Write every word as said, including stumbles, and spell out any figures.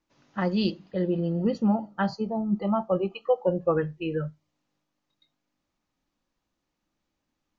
Allí, el bilingüismo ha sido un tema político controvertido.